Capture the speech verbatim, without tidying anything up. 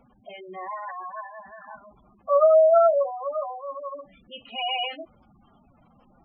And now, oh, you can